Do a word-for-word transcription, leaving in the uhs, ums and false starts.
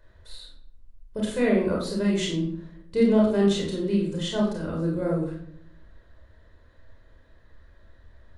but fearing observation, did not venture to leave the shelter of the grove.